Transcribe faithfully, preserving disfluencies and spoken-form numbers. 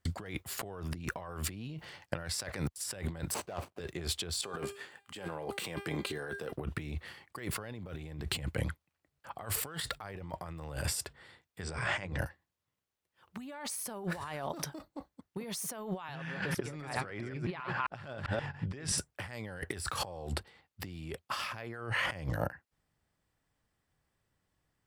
great for the R V, and our second segment, stuff that is just sort of general camping gear that would be great for anybody into camping. Our first item on the list is a hanger. We are so wild. We are so wild with this. Isn't this crazy? Yeah. Uh, this hanger is called the Higher Hanger.